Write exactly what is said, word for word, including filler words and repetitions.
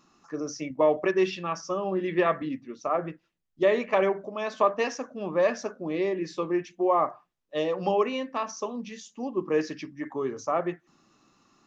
assim, igual predestinação e livre-arbítrio, sabe? E aí, cara, eu começo até essa conversa com ele sobre, tipo, a, é, uma orientação de estudo para esse tipo de coisa, sabe?